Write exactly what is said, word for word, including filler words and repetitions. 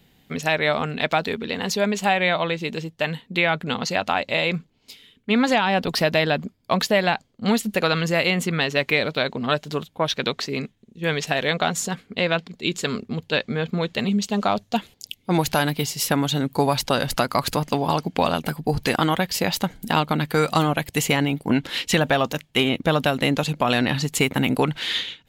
syömishäiriö on epätyypillinen syömishäiriö, oli siitä sitten diagnoosia tai ei. Millaisia ajatuksia teillä, onko teillä, muistatteko tämmöisiä ensimmäisiä kertoja, kun olette tullut kosketuksiin syömishäiriön kanssa? Ei välttämättä itse, mutta myös muiden ihmisten kautta. Mä muistan ainakin siis semmoisen kuvaston jostain kaksituhattaluvun alkupuolelta, kun puhuttiin anoreksiasta. Ja alkoi näkyä anorektisia, niin kun sillä pelotettiin, peloteltiin tosi paljon ja sitten siitä niin kun